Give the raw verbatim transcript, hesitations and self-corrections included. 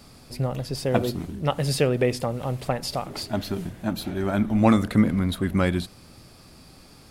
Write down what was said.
It's not necessarily absolutely. not necessarily based on, on plant stocks. Absolutely, absolutely. And one of the commitments we've made is